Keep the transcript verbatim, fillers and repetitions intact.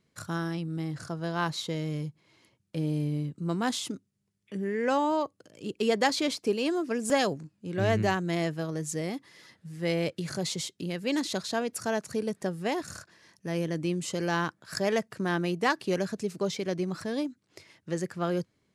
עם חברה שממש לא, היא ידעה שיש טילים, אבל זהו, היא לא ידעה מעבר לזה, והיא חשש, היא הבינה שעכשיו היא צריכה להתחיל לתווך לילדים שלה חלק מהמידע, כי היא הולכת לפגוש ילדים אחרים, וזה כבר יותר